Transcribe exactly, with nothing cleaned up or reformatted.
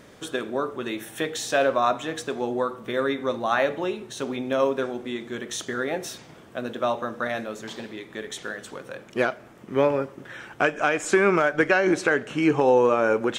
that work with a fixed set of objects that will work very reliably, so we know there will be a good experience, and the developer and brand knows there's going to be a good experience with it. Yeah. Well, I, I assume uh, the guy who started Keyhole, uh, which